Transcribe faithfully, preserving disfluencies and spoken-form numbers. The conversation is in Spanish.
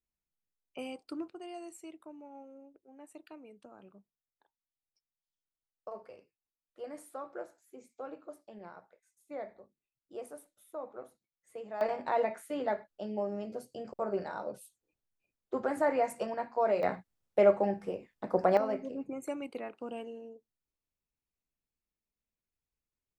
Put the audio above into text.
Eh, ¿tú me podrías decir como un, un acercamiento o algo? Ok, tienes soplos sistólicos en apex, ¿cierto? Y esos soplos se irradian a la axila en movimientos incoordinados. Tú pensarías en una corea, pero ¿con qué? ¿Acompañado Con de qué? insuficiencia mitral por el...